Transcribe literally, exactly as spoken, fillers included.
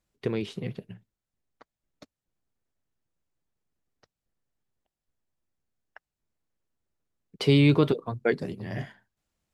でもいいしね、みたいな。っていうことを考えたりね。